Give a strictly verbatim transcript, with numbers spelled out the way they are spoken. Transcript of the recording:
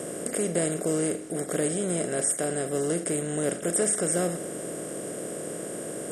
Такий день, коли в Україні настане великий мир. Про це сказав